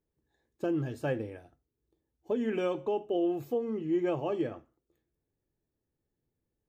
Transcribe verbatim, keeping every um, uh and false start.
真係犀利啦！可以掠過暴風雨嘅海洋。